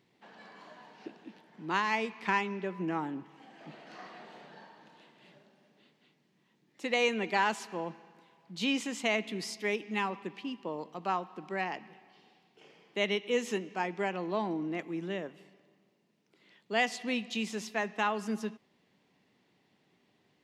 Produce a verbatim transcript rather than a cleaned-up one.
My kind of nun. Today in the gospel, Jesus had to straighten out the people about the bread, that it isn't by bread alone that we live. Last week, Jesus fed thousands of